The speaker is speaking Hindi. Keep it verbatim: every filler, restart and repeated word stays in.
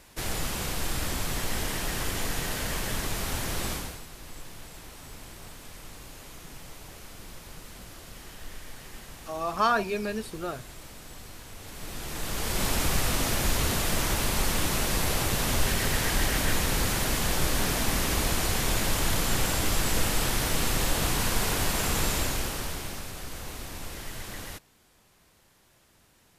हाँ ये मैंने सुना है।